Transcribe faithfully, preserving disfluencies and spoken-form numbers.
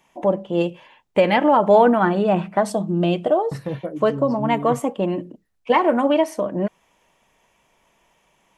porque tenerlo a Bono ahí a escasos metros Ay, fue Dios como una mío. cosa que, claro, no hubiera, so-